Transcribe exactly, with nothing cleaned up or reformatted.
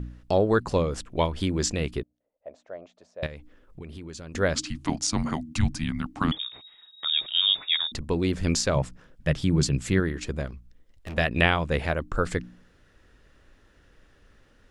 All were clothed while he was naked, and strange to say, when he was undressed, he felt somehow guilty in their presence, to believe himself that he was inferior to them, and that now they had a perfect